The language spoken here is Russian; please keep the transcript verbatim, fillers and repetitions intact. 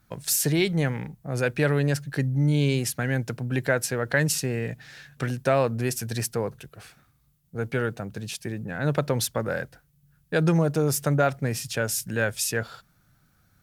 В среднем за первые несколько дней с момента публикации вакансии прилетало двести-триста откликов. За первые там три-четыре дня. Оно потом спадает. Я думаю, это стандартный сейчас для всех